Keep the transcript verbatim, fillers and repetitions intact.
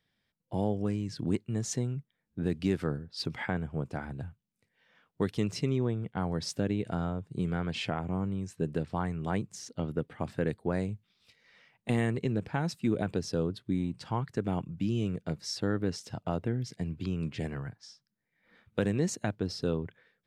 always witnessing the giver subhanahu wa ta'ala. We're continuing our study of Imam al-Sha'rani's The Divine Lights of the Prophetic Way. And in the past few episodes, we talked about being of service to others and being generous. But in this episode,